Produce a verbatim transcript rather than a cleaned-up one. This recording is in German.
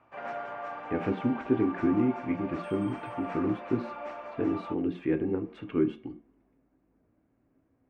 Er versuchte den König wegen des vermuteten Verlustes seines Sohnes Ferdinand zu trösten.